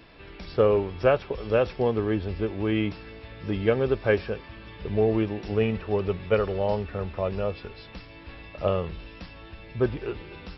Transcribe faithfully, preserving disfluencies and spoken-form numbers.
So that's, that's one of the reasons that we, the younger the patient, the more we lean toward the better long-term prognosis. Um, but